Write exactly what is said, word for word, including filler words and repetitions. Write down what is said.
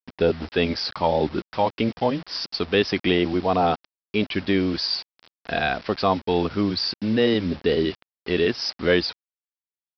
the, the things called the talking points. So basically we want to introduce, uh, for example, whose name day it is, very